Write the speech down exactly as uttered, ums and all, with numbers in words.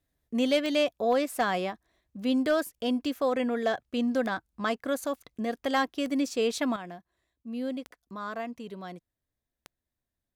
നിലവിലെ ഒഎസ് ആയ Windows NT ഫോറിനുള്ള പിന്തുണ മൈക്രോസോഫ്റ്റ് നിർത്തലാക്കിയതിന് ശേഷമാണ് മ്യൂനിക്ക് മാറാൻ തീരുമാനിച്ചത്.